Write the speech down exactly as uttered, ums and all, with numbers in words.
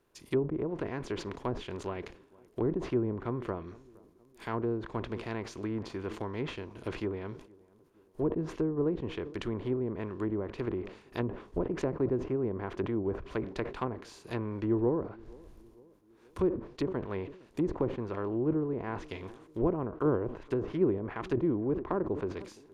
you'll be able to answer some questions like, where does helium come from? How does quantum mechanics lead to the formation of helium? What is the relationship between helium and radioactivity? And what exactly does helium have to do with plate tectonics and the aurora? Put differently, these questions are literally asking, what on earth does helium have to do with particle physics?